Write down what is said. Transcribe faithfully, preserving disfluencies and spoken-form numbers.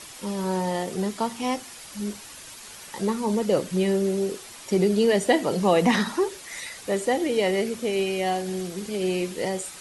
Ờ, nó có khác, nó không có được như thì đương nhiên là sếp vẫn ngồi đó và sếp bây giờ thì thì, ờ, thì, ờ,